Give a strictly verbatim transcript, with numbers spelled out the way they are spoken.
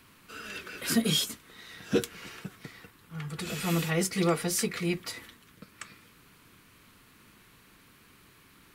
Also echt. Wird das einfach mit Heißkleber festgeklebt.